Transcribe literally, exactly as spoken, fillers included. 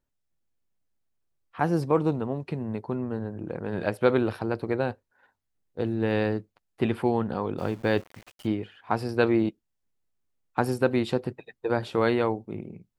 حاسس برضو ان ممكن يكون من ال... من الاسباب اللي خلته كده التليفون او الايباد كتير. حاسس ده بي... حاسس ده بيشتت الانتباه شوية،